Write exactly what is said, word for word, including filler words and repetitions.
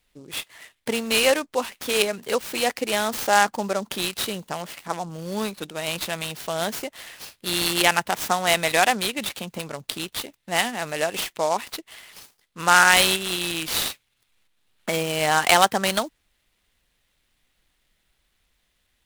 Primeiro porque eu fui a criança com bronquite, então eu ficava muito doente na minha infância, e a natação é a melhor amiga de quem tem bronquite, né? É o melhor esporte, mas é, ela também não